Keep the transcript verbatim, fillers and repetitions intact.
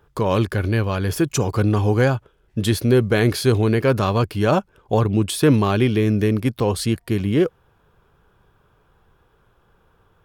کال کرنے والے سے چوکنا ہو گیا جس نے بینک سے ہونے کا دعوی کیا اور مجھ سے مالی لین دین کی توثیق کے لیے